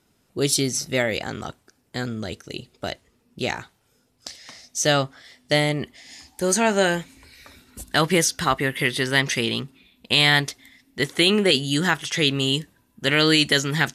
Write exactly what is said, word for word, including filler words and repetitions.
which is very unluck unlikely, but yeah. So then those are the L P S popular characters that I'm trading, and the thing that you have to trade me literally doesn't have